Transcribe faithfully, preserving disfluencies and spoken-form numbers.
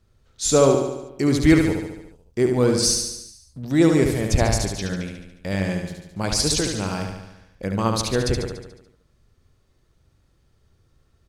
So it was beautiful. It was really a fantastic journey. And my sisters and I, and Mom's caretaker,